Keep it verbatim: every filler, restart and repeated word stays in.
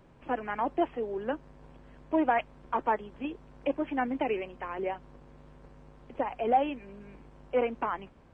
fare una notte a Seoul, poi vai a Parigi e poi finalmente arriva in Italia. Cioè, e lei mh, era in panico.